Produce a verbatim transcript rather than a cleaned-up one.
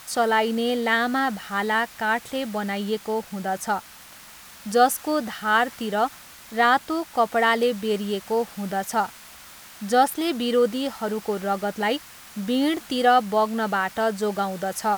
चलाइने लामा भाला काठले बनाइएको हुँदछ, जसको धारतिर रातो कपडाले बेरिएको हुँदछ, जसले विरोधीहरूको रगतलाई बिँडतिर बग्नबाट जोगाउँदछ।